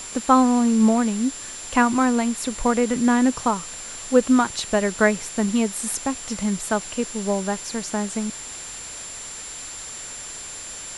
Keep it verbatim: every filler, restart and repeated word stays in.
The following morning, Count Marlanx reported at nine o'clock, with much better grace than he had suspected himself capable of exercising.